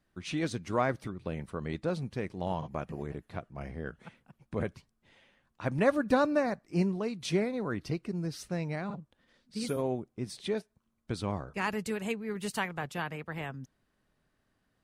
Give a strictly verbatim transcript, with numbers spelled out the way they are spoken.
She has a drive-through lane for me. It doesn't take long, by the way, to cut my hair. But I've never done that in late January, taking this thing out. These, so it's just bizarre. Got to do it. Hey, we were just talking about John Abraham.